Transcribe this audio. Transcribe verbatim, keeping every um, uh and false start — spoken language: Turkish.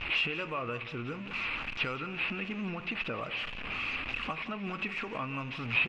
şeyle bağdaştırdım. Kağıdın üstündeki bir motif de var. Aslında bu motif çok anlamsız bir şey.